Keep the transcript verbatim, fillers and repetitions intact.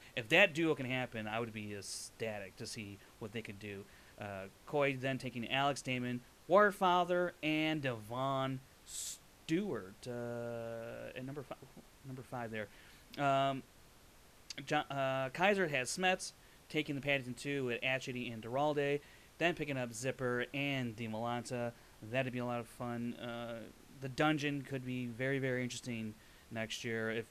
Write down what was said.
If that duo can happen, I would be ecstatic to see what they could do. Uh, Coy then taking Alex Damon, Warfather, and Devon Stewart uh, at number five. Number five there. Um, John, uh, Kaiser has Smets taking the Paddington two at Atchity and Duralde, then picking up Zipper and the Malanta. That'd be a lot of fun. Uh, the dungeon could be very, very interesting next year if